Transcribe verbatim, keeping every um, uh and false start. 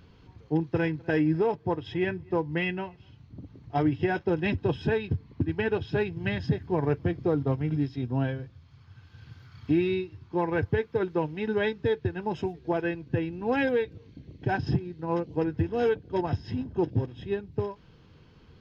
un treinta y dos por ciento menos abigeato en estos seis primeros seis meses con respecto al dos mil diecinueve. Y con respecto al dos mil veinte tenemos un cuarenta y nueve, casi cuarenta y nueve coma cinco por ciento